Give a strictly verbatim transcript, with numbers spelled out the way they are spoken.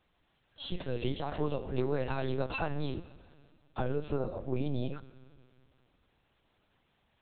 妻子离家出走，留给他一个叛逆儿子维尼。